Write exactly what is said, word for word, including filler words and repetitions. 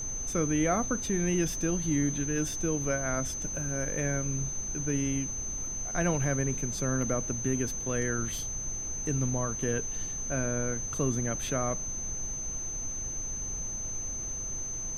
So the opportunity is still huge. It is still vast, uh, and the I don't have any concern about the biggest players in the market uh, closing up shop.